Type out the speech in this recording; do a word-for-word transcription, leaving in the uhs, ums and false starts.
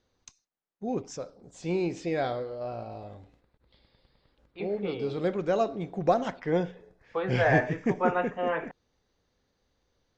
Putz, sim, sim, a, a... Oh, meu Deus, Enfim, eu lembro dela em Kubanacan. pois é, de Kubanacan